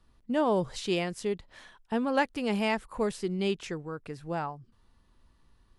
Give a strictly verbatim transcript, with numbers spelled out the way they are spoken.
"No," she answered. "I'm electing a half course in nature work as well."